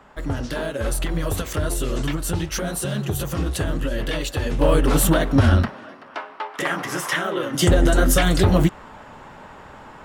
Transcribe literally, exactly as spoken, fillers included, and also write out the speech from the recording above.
Wackman, Deadass, geh mir aus der Fresse. Du willst in die Trance and use dafür ne Template. Echt ey, boy, du bist Wackman. Damn, dieses Talent. Jeder deiner Zeilen klingt mal wie